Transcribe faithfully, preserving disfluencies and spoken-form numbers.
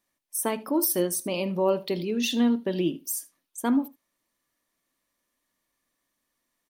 Psychosis may involve delusional beliefs, some of